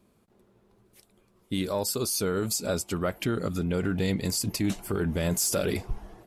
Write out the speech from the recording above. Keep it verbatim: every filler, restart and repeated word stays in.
He also serves as director of the Notre Dame Institute for Advanced Study.